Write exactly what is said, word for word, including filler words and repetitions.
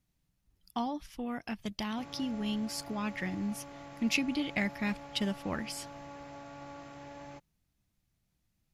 All four of the Daleki Wing squadrons contributed aircraft to the force.